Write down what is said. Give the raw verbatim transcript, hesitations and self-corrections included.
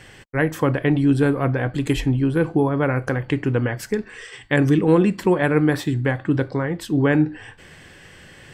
right, for the end user or the application user, whoever are connected to the MaxScale, and will only throw error message back to the clients when